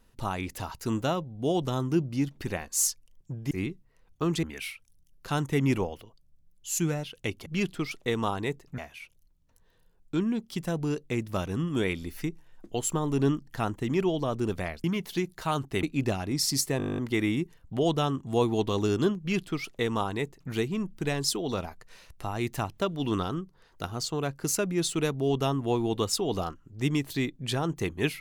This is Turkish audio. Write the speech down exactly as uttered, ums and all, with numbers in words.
Payitahtında Boğdanlı bir prens. Di, önce Emir, Kantemiroğlu, Süver Eke, bir tür emanet ver. Ünlü kitabı Edvar'ın müellifi, Osmanlı'nın Kantemiroğlu adını verdi. Dimitri Kantemir, idari sistem gereği Boğdan Voyvodalığı'nın bir tür emanet, rehin prensi olarak payitahtta bulunan, daha sonra kısa bir süre Boğdan Voyvodası olan Dimitri Cantemir,